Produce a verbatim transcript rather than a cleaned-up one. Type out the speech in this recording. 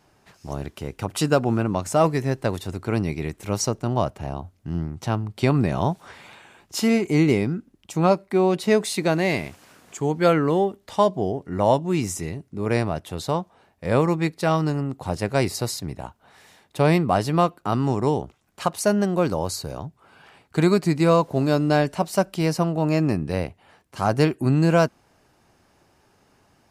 뭐 이렇게 겹치다 보면 막 싸우기도 했다고 저도 그런 얘기를 들었었던 것 같아요. 음, 참 귀엽네요. 칠십일 님, 중학교 체육 시간에 조별로 터보 러브 이즈 노래에 맞춰서 에어로빅 짜오는 과제가 있었습니다. 저희는 마지막 안무로 탑 쌓는 걸 넣었어요. 그리고 드디어 공연날 탑 쌓기에 성공했는데 다들 웃느라